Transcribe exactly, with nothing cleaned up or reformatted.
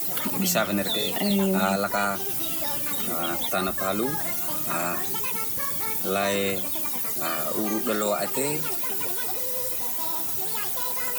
bisa bener ke uh, laka uh, tanah Palu uh, lai uh, urut delo ate